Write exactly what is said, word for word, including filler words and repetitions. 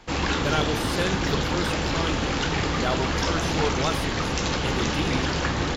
then I will send the curse upon you, and I will curse your blessings, and indeed